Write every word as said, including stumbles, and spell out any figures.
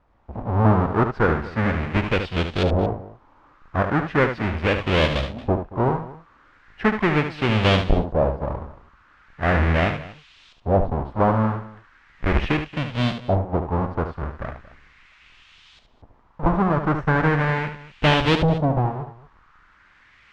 Oceľ si nami Ducha Svätého a učiac ich zachovávať všetko, čokoľvek som vám pokázal. A hľa, ja som s vami pre všetky dní až do konca sveta. Možno to sa